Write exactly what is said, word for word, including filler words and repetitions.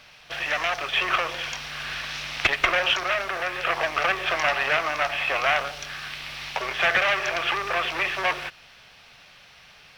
Amados hijos, que clausurando vuestro Congreso Mariano Nacional, consagráis vosotros mismos